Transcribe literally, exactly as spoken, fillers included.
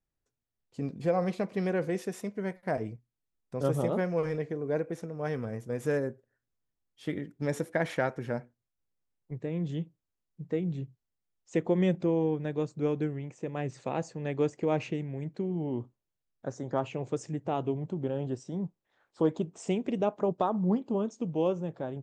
Que geralmente na primeira vez você sempre vai cair. Então você sempre Aham. vai morrer naquele lugar e depois você não morre mais. Mas é. Chega- começa a ficar chato já. Entendi. Entendi. Você comentou o negócio do Elden Ring ser mais fácil, um negócio que eu achei muito, assim, que eu achei um facilitador muito grande, assim, foi que sempre dá pra upar muito antes do boss, né, cara?